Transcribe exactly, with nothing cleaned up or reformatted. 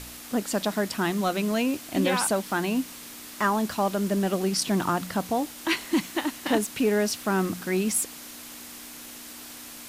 like such a hard time lovingly, and yeah. they're so funny. Alan called them the Middle Eastern odd couple because Peter is from Greece.